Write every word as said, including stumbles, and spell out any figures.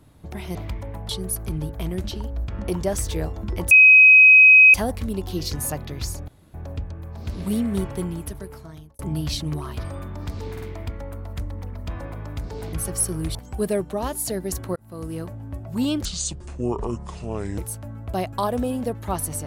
comprehensions in the energy, industrial, and telecommunications sectors. We meet the needs of our clients nationwide. Of solutions. With our broad service portfolio, we aim to support our clients by automating their processes